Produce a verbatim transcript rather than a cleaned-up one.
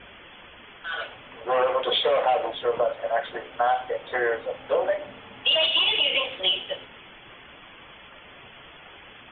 We're able to show how these robots can actually map the interiors of buildings. The idea of using fleets